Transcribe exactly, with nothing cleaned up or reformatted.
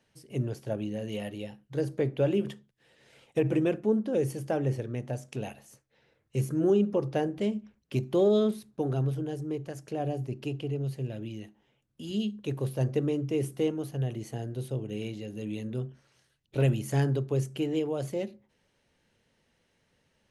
en nuestra vida diaria respecto al libro. El primer punto es establecer metas claras. Es muy importante que todos pongamos unas metas claras de qué queremos en la vida y que constantemente estemos analizando sobre ellas, debiendo, revisando, pues, qué debo hacer